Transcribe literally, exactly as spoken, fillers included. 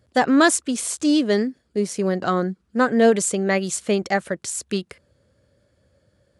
"That must be Stephen," Lucy went on, not noticing Maggie's faint effort to speak.